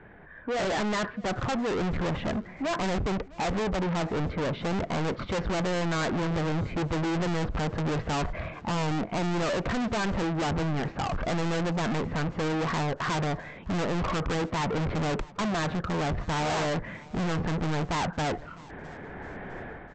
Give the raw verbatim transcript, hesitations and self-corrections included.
Right, and that's that's called your intuition. Yeah. And I think everybody has intuition, and it's just whether or not you're willing to believe in those parts of yourself. And, and you know, it comes down to loving yourself. And I know that that might sound silly, how, how to, you know, incorporate that into, like, a magical lifestyle or, you know, something like that. But